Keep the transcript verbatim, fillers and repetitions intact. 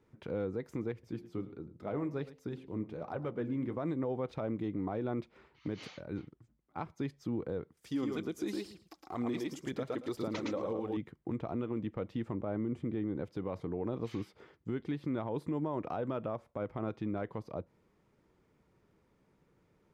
äh, sechsundsechzig zu dreiundsechzig und äh, Alba Berlin gewann in Overtime gegen Mailand mit äh, achtzig zu vierundsiebzig. Am, Am nächsten, nächsten Spieltag, Spieltag gibt es dann in der Euroleague unter anderem die Partie von Bayern München gegen den F C Barcelona. Das ist wirklich eine Hausnummer und Alba darf bei Panathinaikos